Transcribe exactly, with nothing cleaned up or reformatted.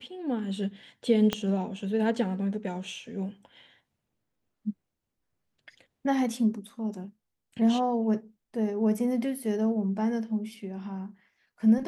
聘吗？还是兼职老师？所以他讲的东西都比较实用。那还挺不错的。然后我，对，我今天就觉得我们班的同学哈，可能